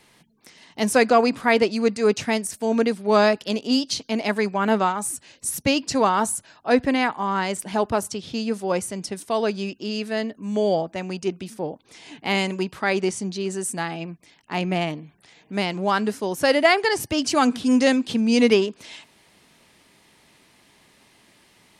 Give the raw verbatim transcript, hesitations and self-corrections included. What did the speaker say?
And so, God, we pray that you would do a transformative work in each and every one of us. Speak to us, open our eyes, help us to hear your voice and to follow you even more than we did before. And we pray this in Jesus' name. Amen. Amen. Wonderful. So today I'm going to speak to you on kingdom community.